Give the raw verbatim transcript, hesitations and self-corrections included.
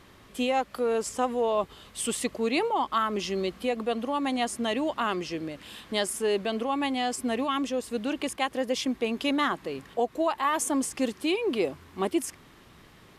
Tiek savo susikūrimo amžiumi, tiek bendruomenės narių amžiumi, nes bendruomenės narių amžiaus vidurkis keturiasdešimt penki metai. O kuo esam skirtingi, matyt,